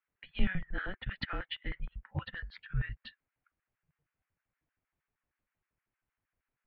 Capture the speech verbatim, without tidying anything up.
appear not to attach any importance to it.